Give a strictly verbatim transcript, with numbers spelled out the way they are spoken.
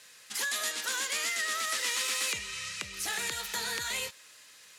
Come put it on me. Turn off the light.